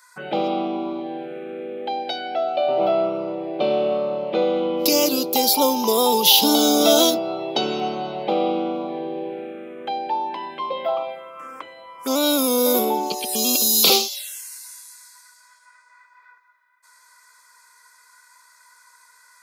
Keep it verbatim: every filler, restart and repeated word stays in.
Quero ter slow motion. Mm.